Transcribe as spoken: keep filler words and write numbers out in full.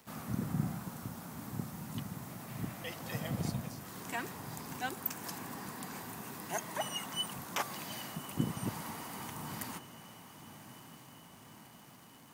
Kom, kom.